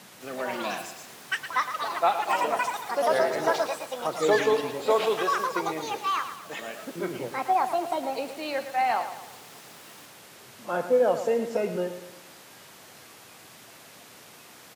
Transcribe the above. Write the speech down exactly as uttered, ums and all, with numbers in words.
They're wearing masks. Social, social distancing ninja. Right. I fail, same segment. A C or fail? I fail, same segment.